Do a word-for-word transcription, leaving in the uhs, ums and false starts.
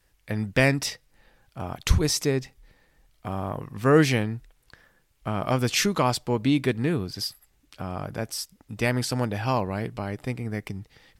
and bent, uh, twisted uh, version uh, of the true gospel be good news. It's, uh, that's damning someone to hell, right? By thinking they can